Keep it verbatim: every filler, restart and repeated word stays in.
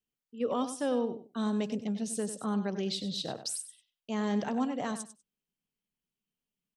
you also um, make an emphasis on relationships. And I wanted to ask